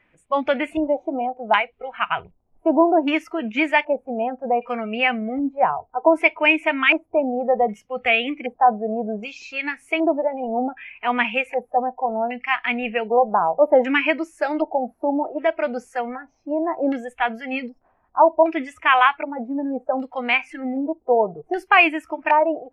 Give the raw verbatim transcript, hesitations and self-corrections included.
Bom, todo esse investimento vai para o ralo. Segundo risco, desaquecimento da economia mundial. A consequência mais temida da disputa entre Estados Unidos e China, sem dúvida nenhuma, é uma recessão econômica a nível global, ou seja, uma redução do consumo e da produção na China e nos Estados Unidos, ao ponto de escalar para uma diminuição do comércio no mundo todo. Se os países comprarem